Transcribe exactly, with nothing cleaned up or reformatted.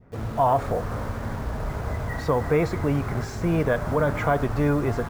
awful. So basically you can see that what I've tried to do is